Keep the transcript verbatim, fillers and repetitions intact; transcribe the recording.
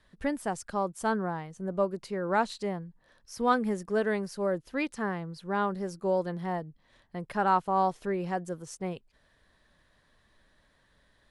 The princess called Sunrise, and the bogatyr rushed in, swung his glittering sword three times round his golden head, and cut off all three heads of the snake.